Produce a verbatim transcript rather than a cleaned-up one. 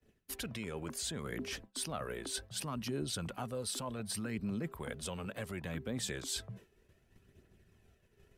To deal with sewage, slurries, sludges and other solids-laden liquids on an everyday basis.